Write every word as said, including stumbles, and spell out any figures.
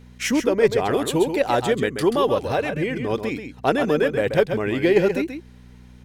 શું તમે જાણો છો કે આજે મેટ્રોમાં વધારે ભીડ નહોતી અને મને બેઠક મળી ગઈ હતી?